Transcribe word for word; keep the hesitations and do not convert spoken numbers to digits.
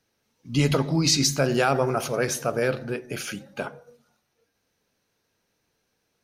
dietro cui si stagliava una foresta verde e fitta.